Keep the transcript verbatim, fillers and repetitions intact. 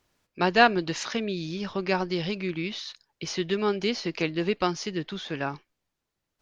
Madame de Frémilly regardait Régulus et se demandait ce qu'elle devait penser de tout cela.